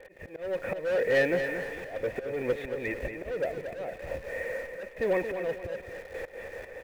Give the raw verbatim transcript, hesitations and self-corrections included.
No cover in episodes in which one needs to know that. Let's do one final step.